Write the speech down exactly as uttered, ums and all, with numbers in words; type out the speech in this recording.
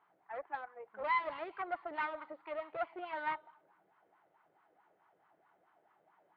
वालेकुम अस्सलाम मिसेस किरण, कैसी हैं आप?